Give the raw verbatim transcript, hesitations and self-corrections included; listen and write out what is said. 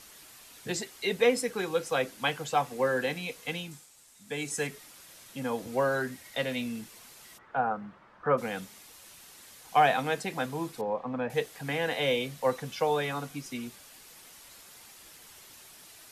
This, it basically looks like Microsoft Word. Any any basic, you know, Word editing um, program. All right, I'm going to take my Move tool. I'm going to hit Command A or Control A on a P C.